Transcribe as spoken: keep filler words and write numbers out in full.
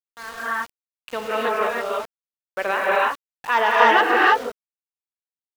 que un profesor, ¿verdad? A la forma